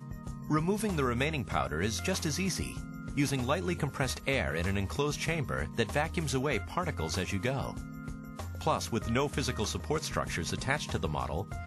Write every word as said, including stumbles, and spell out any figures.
Removing the remaining powder is just as easy, using lightly compressed air in an enclosed chamber that vacuums away particles as you go. Plus, with no physical support structures attached to the model,